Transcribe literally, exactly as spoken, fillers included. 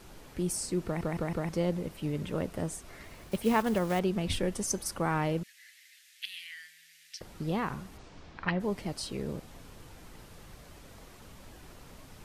be super did if you enjoyed this. If you haven't already, make sure to subscribe. And yeah, I will catch you